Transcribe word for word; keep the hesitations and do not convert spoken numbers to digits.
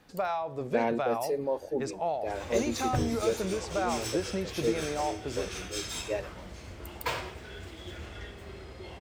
valve, the vent valve, is off. Anytime you open this valve, this needs to be in the off position.